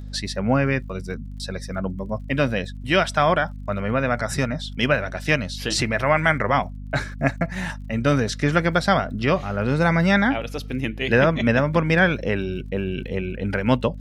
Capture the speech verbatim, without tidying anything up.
si se mueve, puedes seleccionar un poco. Entonces, yo hasta ahora, cuando me iba de vacaciones, me iba de vacaciones. Sí. Si me roban, me han robado. Entonces, ¿qué es lo que pasaba? Yo a las dos de la mañana ahora estás pendiente. Le daba, me daba por mirar el, el, el, el, en remoto